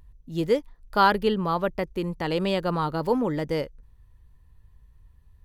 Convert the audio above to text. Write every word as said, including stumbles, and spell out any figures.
இது கார்கில் மாவட்டத்தின் தலைமையகமாகவும் உள்ளது.